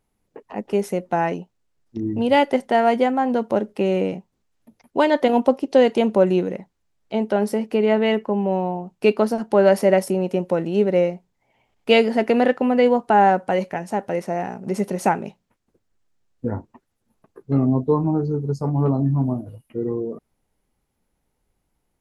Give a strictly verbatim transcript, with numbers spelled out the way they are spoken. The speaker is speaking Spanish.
a que sepáis. Y Mira, te estaba llamando porque, bueno, tengo un poquito de tiempo libre. Entonces quería ver como qué cosas puedo hacer así en mi tiempo libre. ¿Qué, o sea, ¿qué me recomendáis vos para descansar, para desestresarme? ya, bueno, no todos nos desestresamos de la misma manera, pero